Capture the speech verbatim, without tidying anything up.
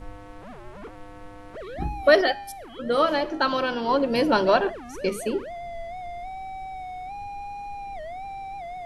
Pois é, mudou, né? Tu tá morando onde mesmo agora? Esqueci.